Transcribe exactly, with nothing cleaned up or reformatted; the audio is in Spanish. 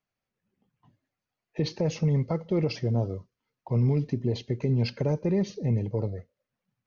Esta es un impacto erosionado, con múltiples pequeños cráteres en el borde.